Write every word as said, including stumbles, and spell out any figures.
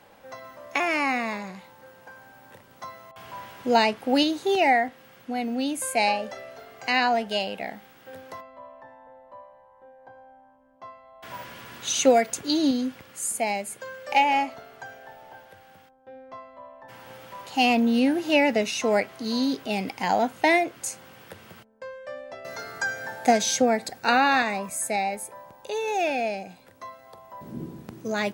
Ah. Like we hear when we say alligator. Short E says eh. Can you hear the short E in elephant? The short I says eh. Like